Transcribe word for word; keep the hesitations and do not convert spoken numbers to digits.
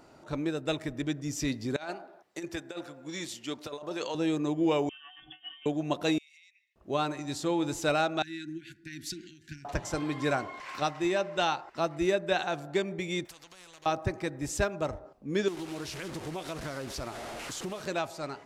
kamida dalka dibadiisa jiraan inta dalka gudihiisa joogta labadii oday oo noogu waaweyn ugu maqan yihiin waana idin soo wada salaamayeen wax qaybsan oo kala tagsan ma jiraan qadiyada qadiyada afgambigii toddoba iyo labaatanka December midowga murashaxiintu kuma qalka qaybsana iskuma khilaafsana